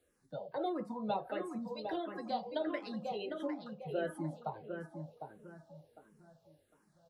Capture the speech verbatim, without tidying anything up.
I know we're talking about fight scenes, we can't forget number eighteen versus five versus five versus five.